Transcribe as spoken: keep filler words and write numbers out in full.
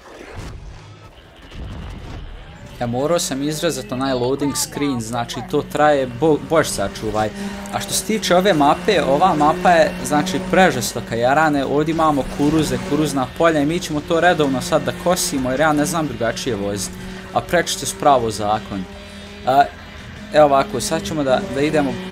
Ja morao sam izrezati onaj loading screen, znači to traje, bo, bož sačuvaj. A što se tiče ove mape, ova mapa je znači prežestoka jarane, ovdje imamo kuruze, kuruzna polja i mi ćemo to redovno sad da kosimo jer ja ne znam drugačije voziti. A prečice su pravo zakon. A, evo ovako, sad ćemo da, da idemo